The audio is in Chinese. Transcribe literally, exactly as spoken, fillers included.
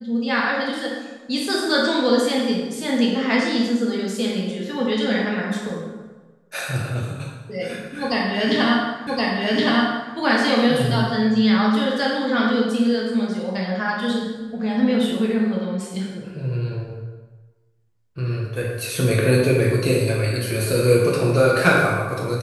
图第二，而且就是一次次的中国的陷阱，陷阱他还是一次次的又陷进去，所以我觉得这个人还蛮蠢的。对，我感觉他，我感觉他，不管是有没有学到真经，然后就是在路上就经历了这么久，我感觉他就是，我感觉他没有学会任何东西。嗯嗯，对，其实每个人对每部电影啊、每个角色都有不同的看法嘛，不同的。